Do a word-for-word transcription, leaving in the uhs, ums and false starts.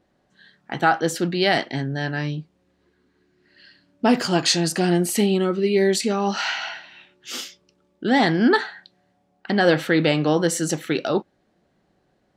I thought this would be it, and then I... My collection has gone insane over the years, y'all. Then, another free bangle. This is a free oak.